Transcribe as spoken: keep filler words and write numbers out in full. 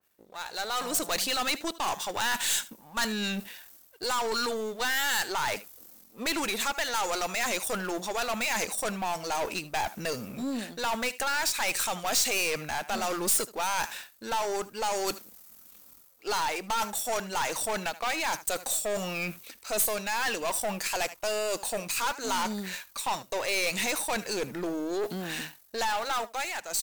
ว่าแล้วเรารู้สึกว่าที่เราไม่พูดต่อเพราะว่ามันเรารู้ว่าหลายไม่รู้ดิถ้าเป็นเราอะเราไม่อยากให้คนรู้เพราะว่าเราไม่อยากให้คนมองเราอีกแบบหนึ่งเราไม่กล้าใช้คำว่าเชมนะแต่เรารู้สึกว่าเราเราหลายบางคนหลายคนนะก็อยากจะคงเพอร์โซนาหรือว่าคงคาแรคเตอร์คงภาพลักษณ์ของตัวเองให้คนอื่นรู้แล้วเราก็อยากจะ